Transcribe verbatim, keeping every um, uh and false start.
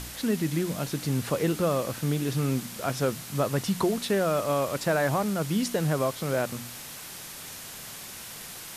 sådan i dit liv? Altså dine forældre og familie, sådan, altså, var, var de gode til at, at, at tage dig i hånden og vise den her voksenverden?